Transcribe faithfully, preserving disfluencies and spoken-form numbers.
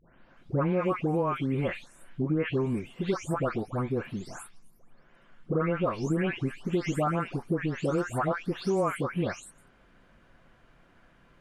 명령에 도모하기 위해 우리의 도움이 시급하다고 강조했습니다. 그러면서 우리는 규칙에 기반한 국제 질서를 다같이 수호할 것이며